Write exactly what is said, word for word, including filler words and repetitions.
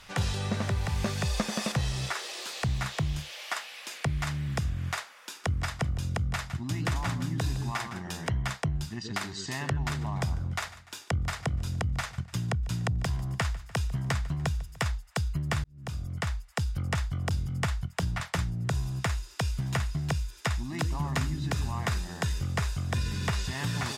Legal Music Library. This is a sample file.